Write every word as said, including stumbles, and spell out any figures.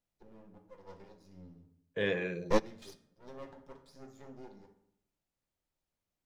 também do guarda-redes e é difícil. O problema é que o Porto precisa de vender.